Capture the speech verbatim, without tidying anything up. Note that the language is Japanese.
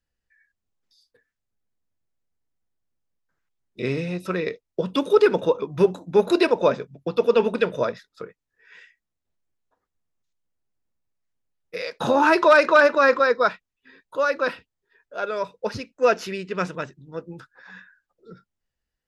えー、それ、男でもこ、僕、僕でも怖いですよ。男の僕でも怖いですよ、それ。えー怖い怖い怖い怖い怖い怖い。怖い怖い。あの、おしっこはちびいてます、まじ。もう